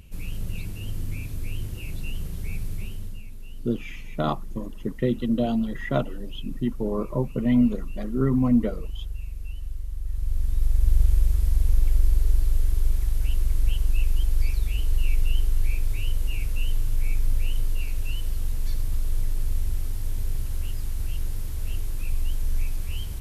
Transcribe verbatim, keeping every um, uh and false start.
The shop folks are taking down their shutters and people are opening their bedroom windows.